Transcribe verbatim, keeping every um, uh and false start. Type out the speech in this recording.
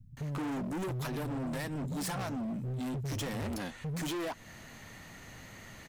그 무역 관련된 이상한 이 규제, 네. 규제에